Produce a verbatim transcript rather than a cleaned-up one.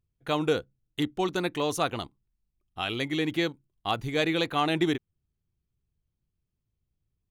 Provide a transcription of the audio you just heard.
Account ഇപ്പോൾ തന്നെ close ആക്കണം, അല്ലെങ്കിൽ എനിക്ക് അധികാരികളെ കാണേണ്ടി വരും.